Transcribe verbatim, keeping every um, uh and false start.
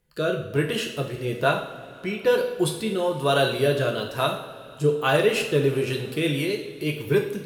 कर ब्रिटिश अभिनेता पीटर उस्टिनोव द्वारा लिया जाना था, जो आयरिश टेलीविज़न के लिए एक वृत्त